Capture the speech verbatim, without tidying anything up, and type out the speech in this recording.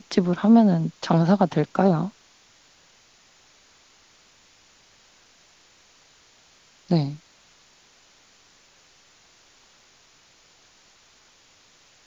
집을 하면은 장사가 될까요? 네.